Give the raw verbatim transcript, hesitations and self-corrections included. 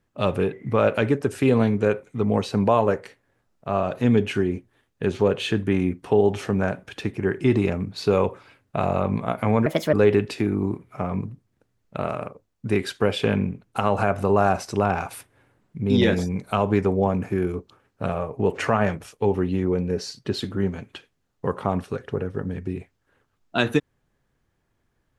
of it, but I get the feeling that the more symbolic uh, imagery is what should be pulled from that particular idiom. So um, I, I wonder if it's related to um, uh, the expression "I'll have the last laugh," Yes. meaning I'll be the one who uh, will triumph over you in this disagreement or conflict, whatever it may be. I think